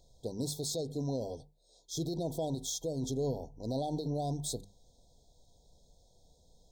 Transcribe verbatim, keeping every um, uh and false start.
On this forsaken world, she did not find it strange at all when the landing ramps of